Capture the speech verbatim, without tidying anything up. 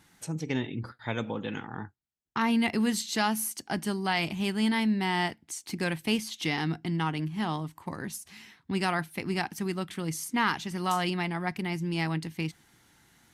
Sounds like an incredible dinner. I know. It was just a delight. Haley and I met to go to Face Gym in Notting Hill, of course. We got our, we got, so we looked really snatched. I said, Lala, you might not recognize me. I went to Face